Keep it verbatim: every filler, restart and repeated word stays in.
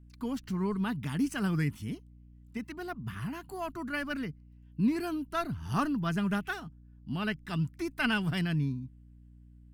Cost रोडमा गाडी चलाउँदै थिएँ, त्यति बेला भाडाको अटो ड्राइभरले निरन्तर हर्न बजाउँदा त मलाई कम्ती तनाव भएन नि।